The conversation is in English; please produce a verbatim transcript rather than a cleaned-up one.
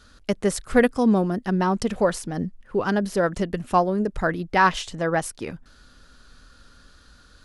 At this critical moment, a mounted horseman, who unobserved had been following the party, dashed to their rescue.